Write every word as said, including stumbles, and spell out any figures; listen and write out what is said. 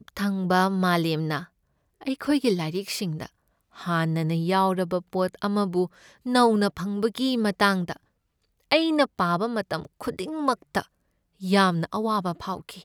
ꯊꯪꯕ ꯃꯥꯂꯦꯝꯅ ꯑꯩꯈꯣꯏꯒꯤ ꯂꯥꯏꯔꯤꯛꯁꯤꯡꯗ ꯍꯥꯟꯅꯅ ꯌꯥꯎꯔꯕ ꯄꯣꯠ ꯑꯃꯕꯨ ꯅꯧꯅ ꯐꯪꯕꯒꯤ ꯃꯇꯥꯡꯗ ꯑꯩꯅ ꯄꯥꯕ ꯃꯇꯝ ꯈꯨꯗꯤꯡꯃꯛꯇ ꯌꯥꯝꯅ ꯑꯋꯥꯕ ꯐꯥꯎꯈꯤ꯫